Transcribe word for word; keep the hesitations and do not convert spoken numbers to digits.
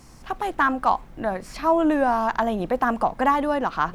ถ้าไปตามเกาะเดี๋ยวเช่าเรืออะไรอย่างนี้ไปตามเกาะก็ได้ด้วยเหรอคะ